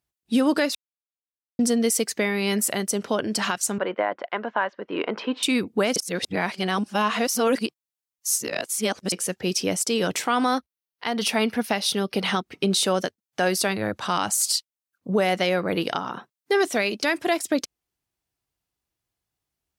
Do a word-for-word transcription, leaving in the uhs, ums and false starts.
You will go through in this experience, and it's important to have somebody there to empathize with you and teach you where to of P T S D or trauma, and a trained professional can help ensure that those don't go past where they already are. Number three, don't put expectations